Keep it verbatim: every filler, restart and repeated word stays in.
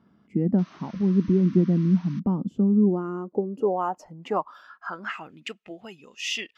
觉得好，或者是别人觉得你很棒，收入啊、工作啊、成就很好，你就不会有事。